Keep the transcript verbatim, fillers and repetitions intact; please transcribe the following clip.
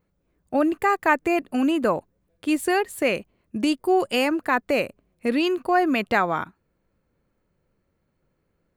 ᱚᱱᱠᱟ ᱠᱟᱛᱮᱫ ᱩᱱᱤ ᱫᱚ ᱠᱤᱥᱟᱹᱬ ᱥᱮ ᱫᱤᱠᱩ ᱮᱢ ᱠᱟᱛᱮ ᱨᱤᱱ ᱠᱚᱭ ᱢᱮᱴᱟᱣᱟ ᱾